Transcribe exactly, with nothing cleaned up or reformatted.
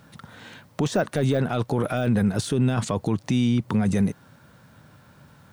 Pusat Kajian Al-Quran dan As-Sunnah Fakulti Pengajian